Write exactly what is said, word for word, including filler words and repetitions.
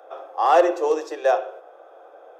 ആരും ചോദിച്ചില്ല.